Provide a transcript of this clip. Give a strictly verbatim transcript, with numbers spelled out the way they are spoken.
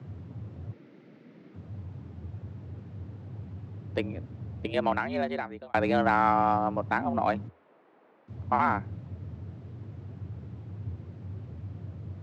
Tình tình yêu màu nắng như là chứ làm gì không phải tình yêu là một nắng ông nội. Có à?